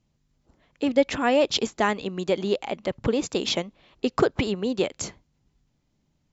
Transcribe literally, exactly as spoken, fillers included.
If the triage is done immediately at the police station it could be immediate